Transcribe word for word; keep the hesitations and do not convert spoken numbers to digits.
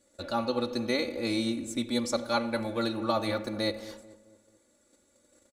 കാന്തപുരത്തിൻ്റെ ഈ C P M സർക്കാരിൻ്റെ മുകളിലുള്ള അദ്ദേഹത്തിൻ്റെ